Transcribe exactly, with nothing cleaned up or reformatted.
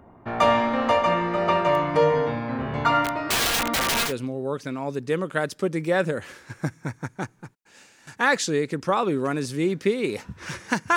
Does more work than all the Democrats put together. Actually, it could probably run as V P.